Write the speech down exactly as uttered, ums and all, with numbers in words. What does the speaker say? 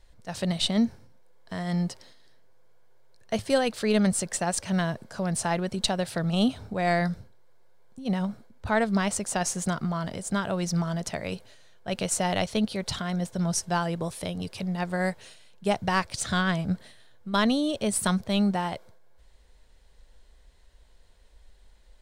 definition. And I feel like freedom and success kind of coincide with each other for me, where, you know, part of my success is not mon it's not always monetary. Like I said, I think your time is the most valuable thing. You can never get back time. Money is something that